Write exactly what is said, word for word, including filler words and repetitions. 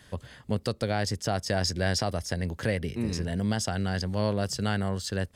Mutta totta kai sit sä oot siellä silleen, saatat sen niinku krediitin mm. silleen, no mä sain naisen. Voi olla, että se nainen on ollut silleen, että